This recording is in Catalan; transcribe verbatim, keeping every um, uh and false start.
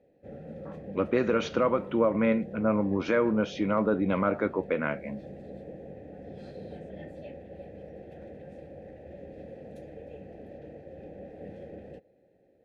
La pedra es troba actualment en el Museu Nacional de Dinamarca a Copenhaguen.